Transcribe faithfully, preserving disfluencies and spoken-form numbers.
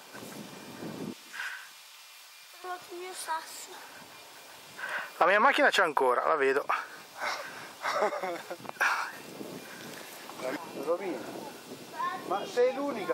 Il mio sasso. La mia macchina c'è ancora, la vedo. Rovina. Ma sei l'unica.